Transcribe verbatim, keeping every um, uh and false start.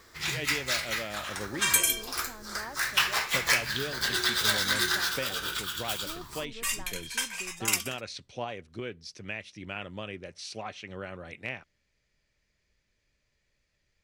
The idea of a, of a, of a rebate, but that will give people more money to spend, which will drive up inflation because there's not a supply of goods to match the amount of money that's sloshing around right now.